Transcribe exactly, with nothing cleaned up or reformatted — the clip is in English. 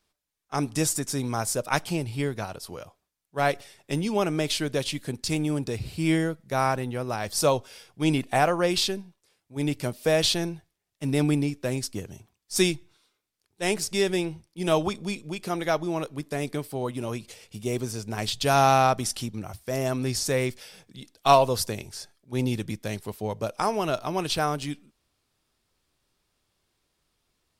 I'm distancing myself. I can't hear God as well, right? And you want to make sure that you're continuing to hear God in your life. So we need adoration, we need confession, and then we need thanksgiving. See, Thanksgiving, you know, we we we come to God. We want to we thank him for, you know, he he gave us his nice job. He's keeping our family safe. All those things we need to be thankful for. But I want to I want to challenge you.